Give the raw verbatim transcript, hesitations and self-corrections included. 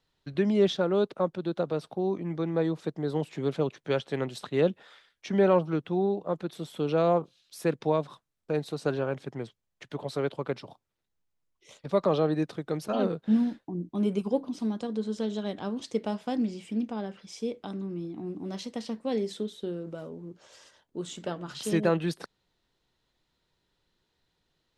Demi-échalote, un peu de tabasco, une bonne mayo faite maison si tu veux le faire ou tu peux acheter une industrielle. Tu mélanges le tout, un peu de sauce soja, sel, poivre. Tu as une sauce algérienne faite maison. Tu peux conserver trois quatre jours. Des fois, quand j'ai envie des trucs comme ça, Ouais, euh, nous, on, on est des gros consommateurs de sauce algérienne. Avant, j'étais pas fan, mais j'ai fini par l'apprécier. Ah non, mais on, on achète à chaque fois les sauces euh, bah, au, au supermarché. c'est d'industrie.